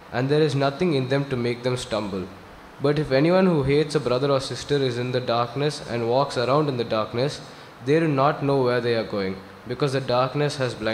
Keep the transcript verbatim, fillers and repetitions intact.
and there is nothing in them to make them stumble. But if anyone who hates a brother or sister is in the darkness and walks around in the darkness, they do not know where they are going, because the darkness has blinded them.